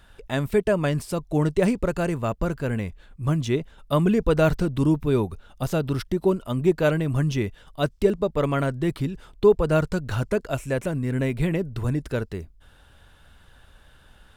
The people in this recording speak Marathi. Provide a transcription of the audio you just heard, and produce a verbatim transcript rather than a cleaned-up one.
ॲम्फेटामाइन्सचा कोणत्याही प्रकारे वापर करणे म्हणजे अमली पदार्थ दुरुपयोग असा दृष्टिकोन अंगीकारणे म्हणजे अत्यल्प प्रमाणात देखील तो पदार्थ घातक असल्याचा निर्णय घेणे ध्वनित करते.